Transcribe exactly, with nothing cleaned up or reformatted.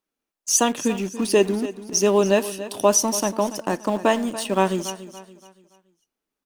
cinq rue du Pousadou, zéro neuf, trois cent cinquante à Campagne-sur-Arize